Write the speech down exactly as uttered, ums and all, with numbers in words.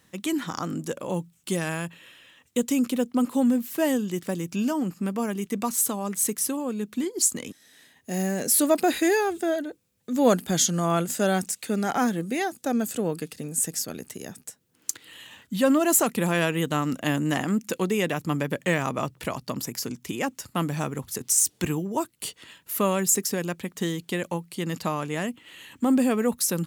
egen hand och eh, jag tänker att man kommer väldigt, väldigt långt med bara lite basal sexualupplysning. Eh, så vad behöver vårdpersonal för att kunna arbeta med frågor kring sexualitet? Ja, några saker har jag redan eh, nämnt och det är det att man behöver öva att prata om sexualitet. Man behöver också ett språk för sexuella praktiker och genitalier. Man behöver också en